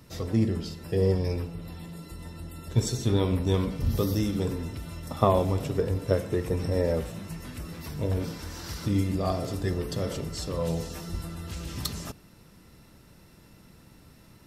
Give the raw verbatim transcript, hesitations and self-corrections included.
for leaders, and consisted of them believing how much of an impact they can have on the lives that they were touching. So